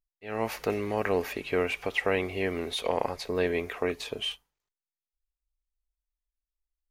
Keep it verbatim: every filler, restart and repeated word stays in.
They are often model figures portraying humans or other living creatures.